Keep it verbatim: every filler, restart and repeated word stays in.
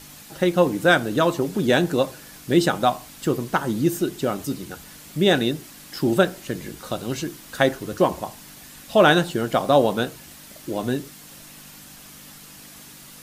Take-Out Exam 的要求不严格，没想到就这么大意一次，就让自己呢面临处分，甚至可能是开除的状况。后来呢，学生找到我们，我们